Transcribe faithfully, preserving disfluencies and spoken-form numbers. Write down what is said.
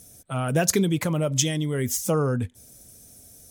Uh, that's going to be coming up January third.